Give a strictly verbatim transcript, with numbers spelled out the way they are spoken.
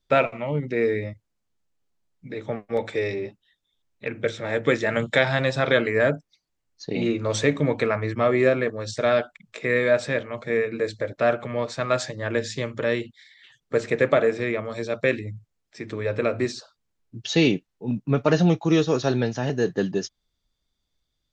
dar, ¿no? De, de como que el personaje pues ya no encaja en esa realidad Sí, y no sé, como que la misma vida le muestra qué debe hacer, ¿no? Que el despertar, cómo están las señales siempre ahí. Pues, ¿qué te parece, digamos, esa peli? Si tú ya te la has visto. sí, um, me parece muy curioso, o sea, el mensaje de- del